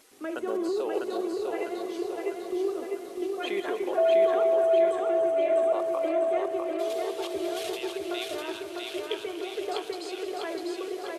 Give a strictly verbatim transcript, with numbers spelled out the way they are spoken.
Mas eu não, mas eu não sou Tito, Tito, Tito.